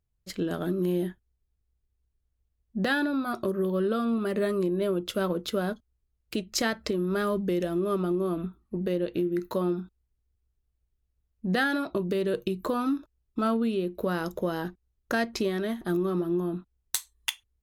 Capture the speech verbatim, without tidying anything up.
loka angea. Dano ma oruko long ma rangine ocwak ocwak ki cati ma obedo angom angom obedo i wi kom. Dano obedo i kom ma wiye kwar kwar ka tyene angom angom.